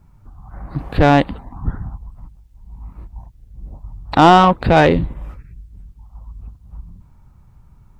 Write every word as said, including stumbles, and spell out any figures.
Ok. Ah, ok.